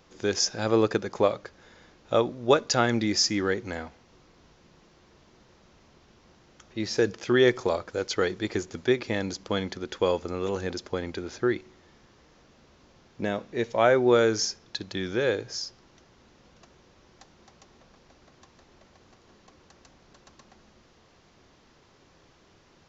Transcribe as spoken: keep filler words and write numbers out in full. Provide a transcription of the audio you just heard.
this, have a look at the clock. Uh, what time do you see right now? You said three o'clock, that's right, because the big hand is pointing to the twelve and the little hand is pointing to the three. Now, if I was to do this,